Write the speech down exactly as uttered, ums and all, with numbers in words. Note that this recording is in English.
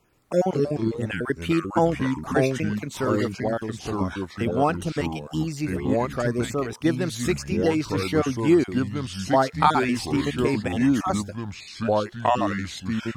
only, and I repeat, only Christian conservative wireless service. They want to make it easy for you to try their service. Give them sixty days to show you why I, Stephen K. Bannon, trust them. Why I, Stephen